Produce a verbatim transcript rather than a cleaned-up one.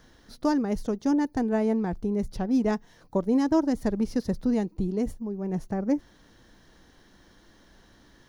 Al maestro Jonathan Ryan Martínez Chavira, coordinador de servicios estudiantiles. Muy buenas tardes.